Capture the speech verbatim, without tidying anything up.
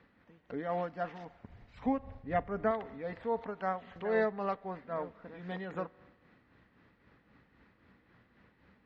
Я вам кажу, скот я продав, яйцо продав, то я молоко здав, і мені зарплату.